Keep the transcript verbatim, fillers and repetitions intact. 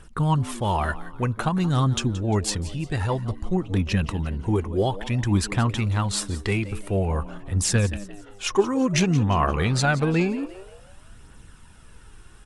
gone far. When coming on towards him, he beheld the portly gentleman who had walked into his counting house the day before, and said, "Scrooge and Marley's, I believe?"